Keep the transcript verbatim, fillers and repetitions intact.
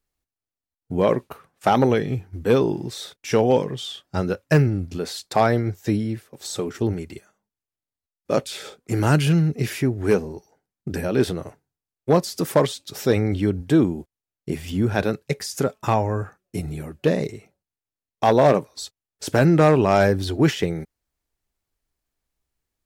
Work, family, bills, chores, and the endless time thief of social media. But imagine, if you will, dear listener, what's the first thing you'd do if you had an extra hour in your day? A lot of us spend our lives wishing